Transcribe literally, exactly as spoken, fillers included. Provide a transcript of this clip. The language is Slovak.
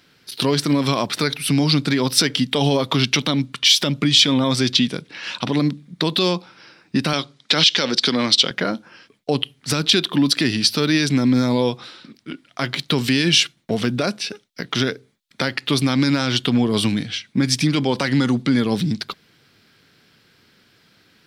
z trojstranového abstraktu sú možno tri odseky toho, akože čo tam, čo tam prišiel naozaj čítať. A podľa mňa toto je tá ťažká vec, ktorá nás čaká. Od začiatku ľudskej histórie znamenalo, ak to vieš povedať, akože, tak to znamená, že tomu rozumieš. Medzi tým to bolo takmer úplne rovnítko.